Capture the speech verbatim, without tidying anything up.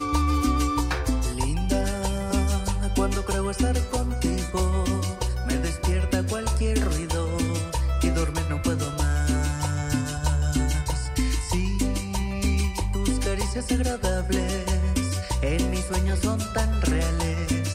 Linda, cuando creo estar contigo, me despierta cualquier ruido y dormir no puedo más. Sí, tus caricias agradables en mis sueños son tan reales.